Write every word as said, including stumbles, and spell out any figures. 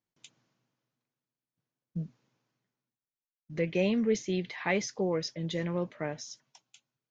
The game received high scores in general press.